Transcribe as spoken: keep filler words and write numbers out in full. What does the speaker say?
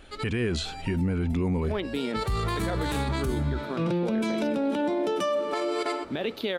It is, he admitted gloomily. Point being, the coverage is through your current employer, basically. Medicare